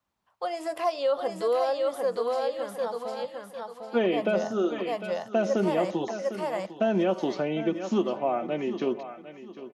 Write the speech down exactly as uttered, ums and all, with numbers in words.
问题是它也有很多绿色东西，绿色东西很怕风。对，但是但是你要组，但是你要组成一个字的话，那你就那你就